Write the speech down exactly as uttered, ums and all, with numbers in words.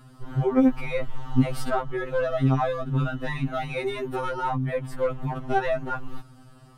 next ಅಪ್ಡೇಟ್ಗಳೆಲ್ಲ ಯಾವ್ಯಾವ್ದು ಬರುತ್ತೆ, ಇನ್ನು ಏನೇನು ತರಹದ ಅಪ್ಡೇಟ್ಸ್ಗಳು ಕೊಡ್ತಾರೆ ಅಂತ